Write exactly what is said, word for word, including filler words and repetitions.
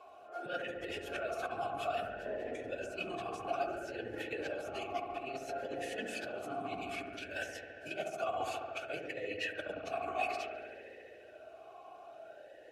Ich weiß am Anfang über siebentausend Aktien, viertausend E T Ps und fünftausend Mini-Futures. Jetzt auf TradeGate Punkt direct.